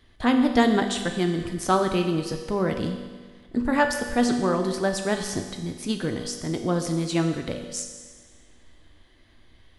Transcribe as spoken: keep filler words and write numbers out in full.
Time had done much for him in consolidating his authority, and perhaps the present world is less reticent in its eagerness than it was in his younger days.